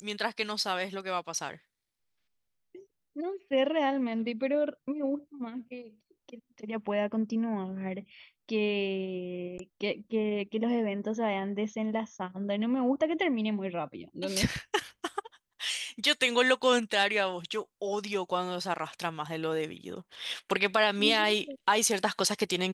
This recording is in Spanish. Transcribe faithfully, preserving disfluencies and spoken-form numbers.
mientras que no sabes lo que va a pasar. No sé realmente, pero r- me gusta más que, que la historia pueda continuar, que, que, que, que los eventos se vayan desenlazando. Y no me gusta que termine muy rápido, ¿entendés? Yo tengo lo contrario a vos. Yo odio cuando se arrastra más de lo debido. Porque para mí hay, hay ciertas cosas que tienen